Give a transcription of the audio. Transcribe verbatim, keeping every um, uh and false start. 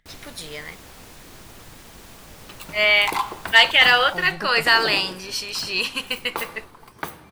Que podia, né? É, vai que era outra coisa além de xixi.